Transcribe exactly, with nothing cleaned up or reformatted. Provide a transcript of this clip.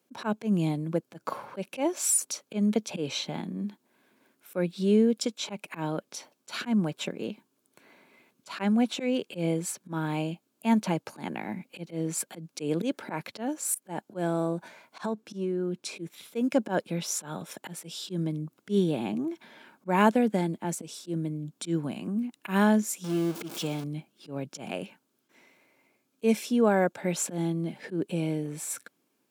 popping in with the quickest invitation for you to check out Time Witchery. Time Witchery is my anti-planner. It is a daily practice that will help you to think about yourself as a human being rather than as a human doing as you begin your day. If you are a person who is